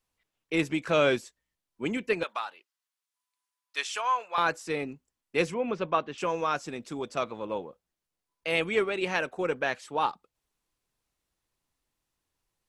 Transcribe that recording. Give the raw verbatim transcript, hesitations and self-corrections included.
is because when you think about it, Deshaun Watson, there's rumors about Deshaun Watson and Tua Tagovailoa, and we already had a quarterback swap.